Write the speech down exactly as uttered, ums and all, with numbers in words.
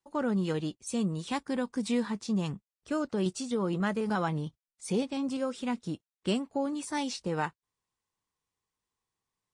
心によりせんにひゃくろくじゅうはちねん、京都一条今出川に、正殿寺を開き、元寇に際しては、